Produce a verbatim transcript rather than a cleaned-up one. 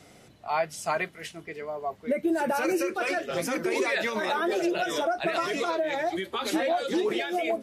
आज सारे प्रश्नों के जवाब आपको। लेकिन अडानी जी पर कई राज्यों में विपक्ष